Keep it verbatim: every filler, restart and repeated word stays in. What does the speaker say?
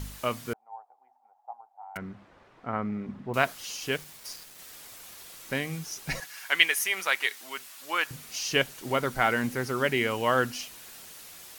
of the north, at least in the summertime, um, will that shift things? I mean, it seems like it would would shift weather patterns. There's already a large